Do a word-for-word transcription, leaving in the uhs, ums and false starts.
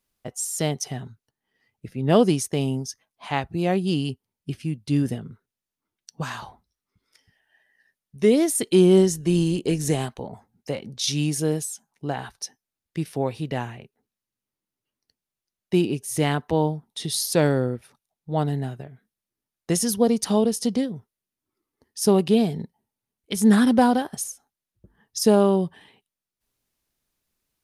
that sent him. If you know these things, happy are ye if you do them. Wow. This is the example that Jesus left before he died. The example to serve one another. This is what he told us to do. So again, it's not about us. So